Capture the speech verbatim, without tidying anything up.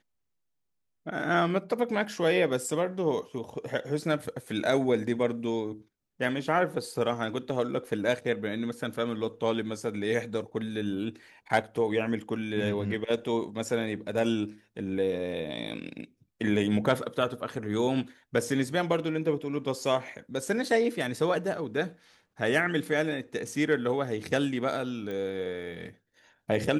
انا متفق معاك شوية، بس برضو حسنا في في الاول دي برضو، يعني مش عارف الصراحة. انا كنت هقول لك في الاخر، بما اني مثلا فاهم اللي هو الطالب مثلا اللي يحضر كل ال- حاجته ويعمل كل م- واجباته مثلا، يبقى ده ال- ال- اللي المكافأة بتاعته في اخر اليوم. بس نسبيا برضو اللي انت بتقوله ده صح، بس انا شايف يعني سواء ده او ده هيعمل فعلا التأثير اللي هو هيخلي بقى ال هيخلي